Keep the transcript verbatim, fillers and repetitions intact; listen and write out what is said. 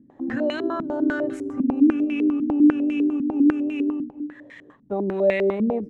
could see the waves